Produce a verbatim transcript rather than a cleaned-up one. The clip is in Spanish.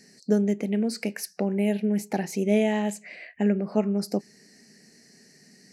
donde tenemos que exponer nuestras ideas, a lo mejor nos toca